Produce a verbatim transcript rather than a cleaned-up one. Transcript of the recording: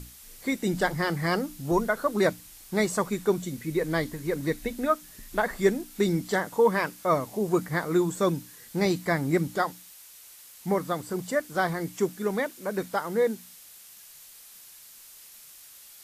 Khi tình trạng hạn hán vốn đã khốc liệt, ngay sau khi công trình thủy điện này thực hiện việc tích nước đã khiến tình trạng khô hạn ở khu vực hạ lưu sông ngày càng nghiêm trọng. Một dòng sông chết dài hàng chục km đã được tạo nên